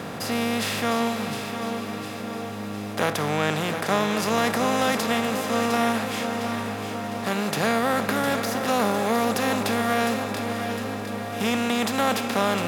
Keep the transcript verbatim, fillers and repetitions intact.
Show that when he comes like a lightning flash and terror grips the world into red, he need not punish.